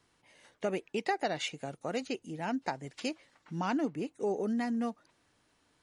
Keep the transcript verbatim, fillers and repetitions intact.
তবে এটা তারা স্বীকার করে যে ইরান তাদেরকে মানবিক ও অন্যান্য